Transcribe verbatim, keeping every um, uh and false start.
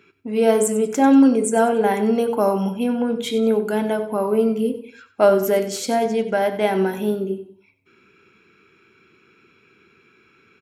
Viazi vitamu ni zao la nne kwa umuhimu nchini Uganda kwa wingi wa uzalishaji baada ya mahindi.